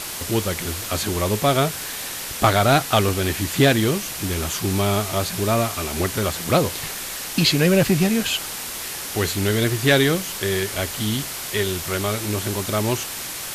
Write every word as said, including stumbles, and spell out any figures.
La cuota que el asegurado paga pagará a los beneficiarios de la suma asegurada a la muerte del asegurado. ¿Y si no hay beneficiarios? Pues si no hay beneficiarios, eh, aquí el problema nos encontramos